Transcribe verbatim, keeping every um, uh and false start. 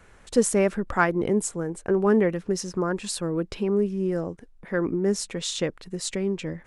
to say of her pride and insolence, and wondered if Missus Montresor would tamely yield her mistress-ship to the stranger.